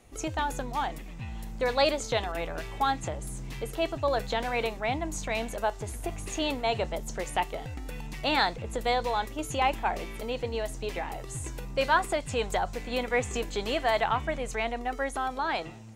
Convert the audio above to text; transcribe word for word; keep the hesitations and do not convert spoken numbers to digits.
two thousand one. Their latest generator, Qantas, is capable of generating random streams of up to sixteen megabits per second. And it's available on P C I cards and even U S B drives. They've also teamed up with the University of Geneva to offer these random numbers online.